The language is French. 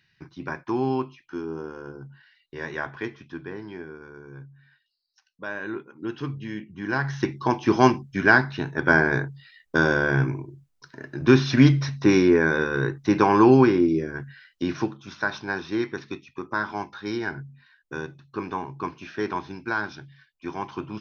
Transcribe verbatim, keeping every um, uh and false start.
Un petit bateau, tu peux, euh, et, et après tu te baignes. euh, ben, le, le truc du, du lac, c'est que quand tu rentres du lac, eh ben, euh, de suite, tu es, euh, t'es dans l'eau et, euh, et il faut que tu saches nager parce que tu peux pas rentrer euh, comme, dans, comme tu fais dans une plage. Tu rentres